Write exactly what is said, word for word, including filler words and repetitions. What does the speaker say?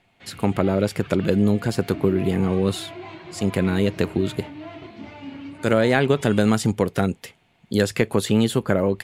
con palabras que tal vez nunca se te ocurrirían a vos, sin que nadie te juzgue. Pero hay algo tal vez más importante, y es que Cosín hizo karaoke